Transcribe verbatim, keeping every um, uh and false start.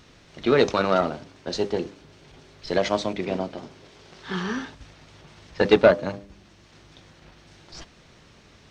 Tu vois les points noirs là? Ben, c'est elle. C'est la chanson que tu viens d'entendre. Ah. Ça t'épate, hein?